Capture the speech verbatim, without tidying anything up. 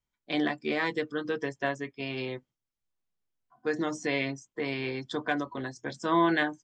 en la que ay, de pronto te estás de que, pues no sé, este, chocando con las personas